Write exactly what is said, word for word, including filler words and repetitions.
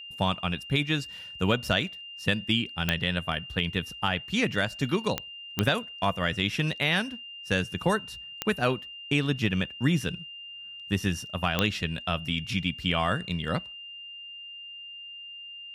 font on its pages, the website sent the unidentified plaintiff's I P address to Google without authorization and, says the court, without a legitimate reason. This is a violation of the G D P R in Europe.